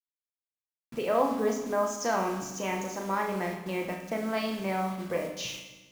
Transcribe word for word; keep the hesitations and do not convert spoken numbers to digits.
The old gristmill stone stands as a monument near the Finlay Mill Bridge.